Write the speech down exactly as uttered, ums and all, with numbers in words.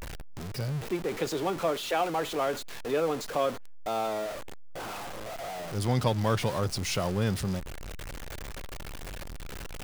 Okay. I think because there's one called Shaolin Martial Arts, and the other one's called. Uh, uh, there's one called Martial Arts of Shaolin from that.